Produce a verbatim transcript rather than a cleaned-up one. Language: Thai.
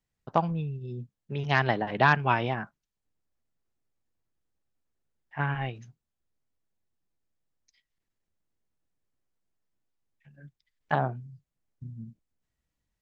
ต้องมีมีงานหลายๆด้านไว้อ่ะใช่แต่อืม